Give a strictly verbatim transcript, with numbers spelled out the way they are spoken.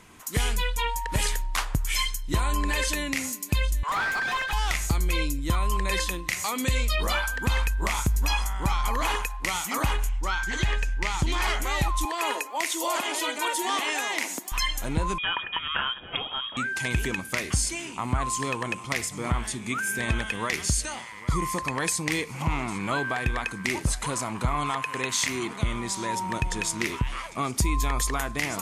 Young, young nation. I mean, young nation. I mean, rock, rock, rock, rock, rock, rock, rock, rock, rock, rock. Man, what you want? What you want? What you want? Another. You can't feel my face. I might as well run the place, but I'm too geek to stand up and race. Who the fuck I'm racing with? Hmm, nobody like a bitch. Cause I'm gone off of that shit, and this last blunt just lit. Um, T. John, slide down.